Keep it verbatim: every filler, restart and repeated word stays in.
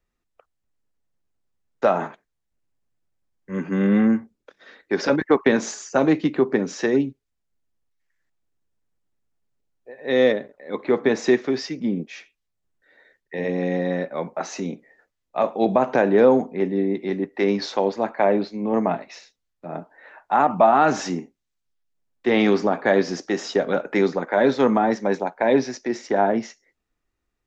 Tá. Uhum. Eu, sabe o que eu penso? Sabe o que que eu pensei? É, é, o que eu pensei foi o seguinte, é, assim, a- o batalhão ele, ele tem só os lacaios normais, tá? A base tem os lacaios especiais, tem os lacaios normais, mas lacaios especiais